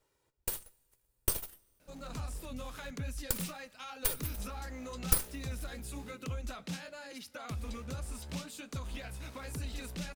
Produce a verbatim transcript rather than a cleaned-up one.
Und dann hast du noch ein bisschen Zeit, alle sagen nur Nacht, hier ist ein zugedröhnter Penner. Ich dachte nur, das ist Bullshit, doch jetzt weiß ich es besser.